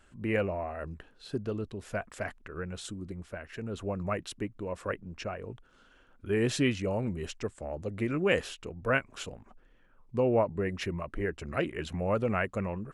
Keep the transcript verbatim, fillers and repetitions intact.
"Be alarmed," said the little fat factor in a soothing fashion, as one might speak to a frightened child. "This is young Mister Fothergill West of Branksome, though what brings him up here tonight is more than I can understand.